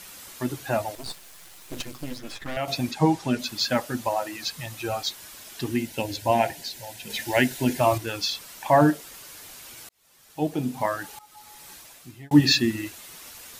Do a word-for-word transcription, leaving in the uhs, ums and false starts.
for the pedals, which includes the straps and toe clips as separate bodies, and just delete those bodies. So I'll just right-click on this part, open part, and here we see